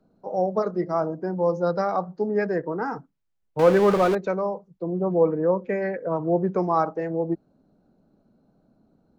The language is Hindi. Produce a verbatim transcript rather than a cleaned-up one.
ओवर दिखा देते हैं बहुत ज्यादा। अब तुम ये देखो ना, हॉलीवुड वाले, चलो तुम जो बोल रही हो कि अ, वो भी तो मारते हैं, वो भी